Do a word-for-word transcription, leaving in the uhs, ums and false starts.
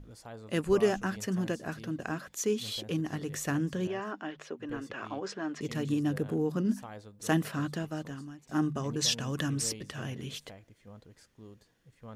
Er wurde achtzehnhundertachtundachtzig in Alexandria als sogenannter Auslandsitaliener geboren. Sein Vater war damals am Bau des Staudamms beteiligt.